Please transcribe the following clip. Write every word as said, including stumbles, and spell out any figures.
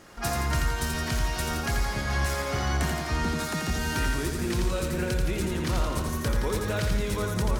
Выпила крови немало, с тобой так невозможно.